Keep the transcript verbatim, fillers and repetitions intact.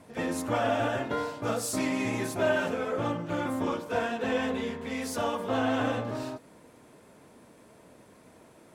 Is grand. The sea is better underfoot than any piece of land.